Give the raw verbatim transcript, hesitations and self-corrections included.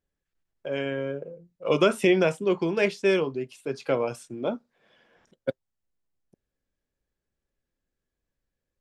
Ee, O da senin aslında okulunun eşdeğer oldu. İkisi de açık hava aslında.